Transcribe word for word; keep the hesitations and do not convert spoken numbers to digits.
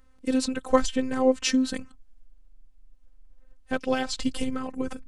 It isn't a question now of choosing. At last he came out with it.